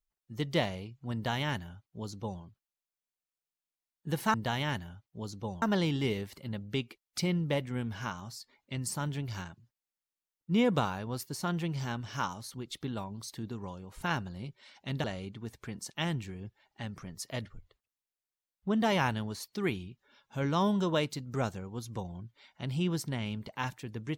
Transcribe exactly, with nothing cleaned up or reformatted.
the day when Diana was born. The family Diana was born. The family lived in a big ten-bedroom house in Sandringham. Nearby was the Sandringham house, which belongs to the royal family and played with Prince Andrew and Prince Edward. When Diana was three, her long-awaited brother was born, and he was named after the British